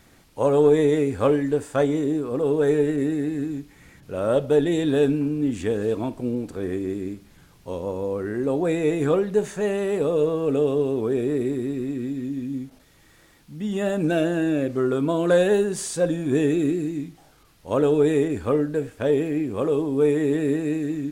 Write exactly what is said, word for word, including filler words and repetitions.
Oloé, hol de faillé, oloé, la belle Hélène j'ai rencontrée. Oloé, hol de fée, oloé, bien humblement les saluer. Oloé, hol de fée, oloé.